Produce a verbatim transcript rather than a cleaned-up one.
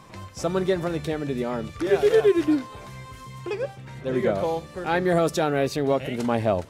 Someone get in front of the camera and do the arm. Yeah, yeah. There we go. I'm your host, John Reisinger. Welcome hey. to my help.